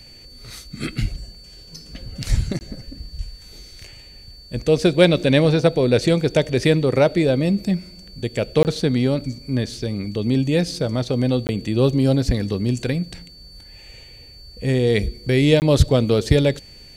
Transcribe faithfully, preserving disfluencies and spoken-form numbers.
Entonces, bueno, tenemos esa población que está creciendo rápidamente, de catorce millones en dos mil diez a más o menos veintidós millones en el dos mil treinta. Eh, veíamos cuando hacía la